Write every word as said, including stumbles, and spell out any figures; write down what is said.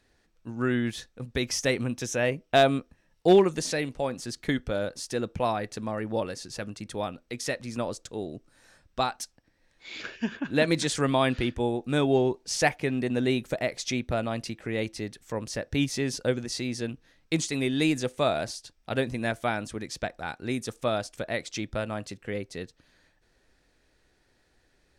rude, big statement to say. Um, all of the same points as Cooper still apply to Murray Wallace at seventy to one, except he's not as tall. But let me just remind people, Millwall second in the league for X G per ninety created from set pieces over the season. Interestingly, Leeds are first. I don't think their fans would expect that. Leeds are first for X G per ninety created.